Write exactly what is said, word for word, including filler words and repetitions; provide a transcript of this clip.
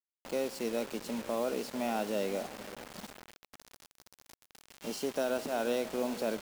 के सीधा kitchen power इसमें आ जाएगा। इसी तरह से हर एक रूम सर्किट